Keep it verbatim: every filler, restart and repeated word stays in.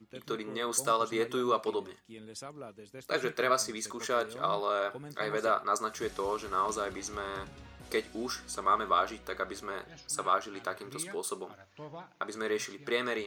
ktorí neustále dietujú a podobne. Takže treba si vyskúšať, ale aj veda naznačuje to, že naozaj by sme, keď už sa máme vážiť, tak aby sme sa vážili takýmto spôsobom. Aby sme riešili priemery,